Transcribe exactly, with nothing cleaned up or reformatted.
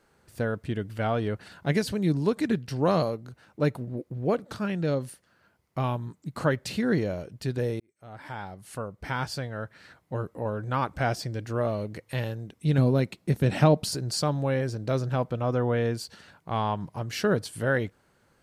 therapeutic value. I guess when you look at a drug, like w- what kind of um, criteria do they uh, have for passing or, or, or not passing the drug? And, you know, like if it helps in some ways and doesn't help in other ways, um, I'm sure it's very